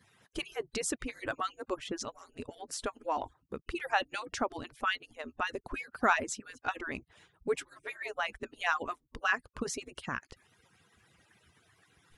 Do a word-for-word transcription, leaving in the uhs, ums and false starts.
Kitty had disappeared among the bushes along the old stone wall, but Peter had no trouble in finding him by the queer cries he was uttering, which were very like the meow of Black Pussy the cat.